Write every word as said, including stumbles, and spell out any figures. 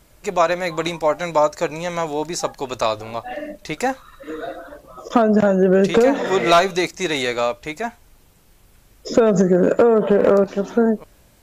के बारे में एक बड़ी इंपॉर्टेंट बात करनी है, मैं वो भी सबको बता दूंगा, ठीक है? हाँ जी हाँ जी बिल्कुल, ठीक है, वो लाइव देखती रहिएगा आप, ठीक है? Okay okay.